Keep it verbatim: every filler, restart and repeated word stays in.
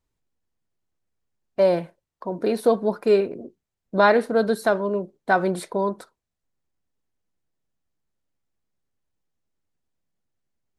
É, compensou porque vários produtos estavam no, estavam em desconto.